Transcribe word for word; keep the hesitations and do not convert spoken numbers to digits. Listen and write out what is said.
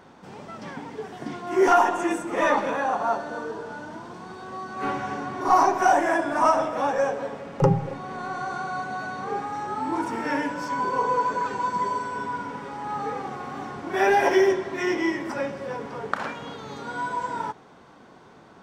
क्या जिसके गया आता है ना गया मुझे छोड़ मेरे ही